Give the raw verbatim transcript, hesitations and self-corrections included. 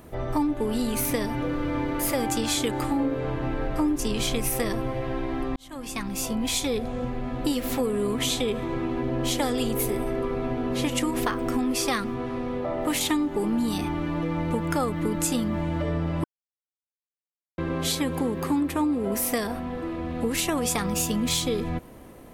空不异色，色即是空，空即是色。受想行识，亦复如是。舍利子，是诸法空相，不生不灭，不垢不净。是故空中无色，无受想行识。